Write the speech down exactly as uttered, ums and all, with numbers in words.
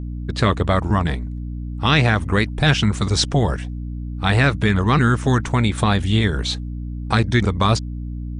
To talk about running. I have great passion for the sport. I have been a runner for twenty-five years. I do the bus,